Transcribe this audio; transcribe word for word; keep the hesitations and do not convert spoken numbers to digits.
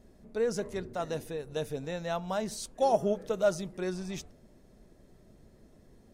A empresa que ele está def- defendendo é a mais corrupta das empresas existentes.